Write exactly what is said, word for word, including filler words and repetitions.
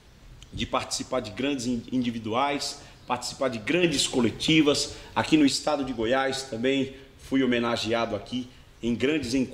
de participar de grandes individuais, participar de grandes coletivas. Aqui no estado de Goiás também fui homenageado aqui em grandes encontros.